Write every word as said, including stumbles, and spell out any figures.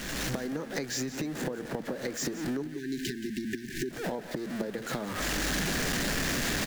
By not exiting for the proper exit, no money can be deducted or paid by the car.